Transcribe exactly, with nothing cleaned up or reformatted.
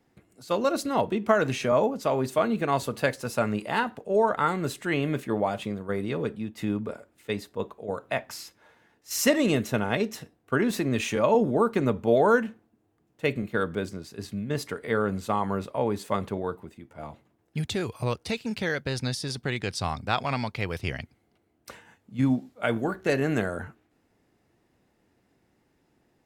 So let us know. Be part of the show. It's always fun. You can also text us on the app or on the stream if you're watching the radio at YouTube, Facebook, or X. Sitting in tonight, producing the show, working the board, taking care of business is Mister Aaron Zommers. Always fun to work with you, pal. You too. Although taking care of business is a pretty good song. That one I'm okay with hearing. You, I worked that in there.